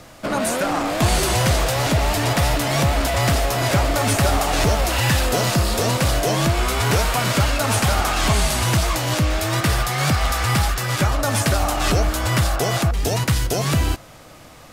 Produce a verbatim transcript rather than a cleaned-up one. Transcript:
Gangnam Style. Gangnam Style. Open Gangnam Style. Gangnam Style.